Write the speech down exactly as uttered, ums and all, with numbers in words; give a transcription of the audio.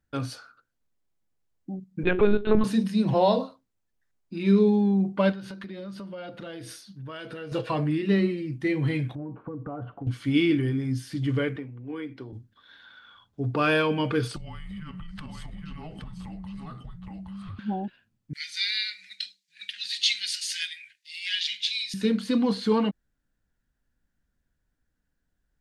Depois a trama se desenrola e o pai dessa criança vai atrás, vai atrás da família e tem um reencontro fantástico com o filho. Eles se divertem muito. O pai é uma pessoa em reabilitação de novo, em trocas, né? Uhum. Mas é muito, muito positiva essa série. E a gente sempre se emociona